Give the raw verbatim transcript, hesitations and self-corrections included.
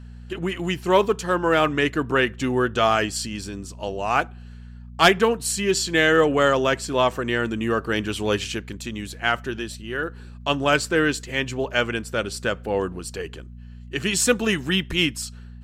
We we throw the term around make or break, do or die seasons a lot. I don't see a scenario where Alexis Lafreniere and the New York Rangers relationship continues after this year unless there is tangible evidence that a step forward was taken. If he simply repeats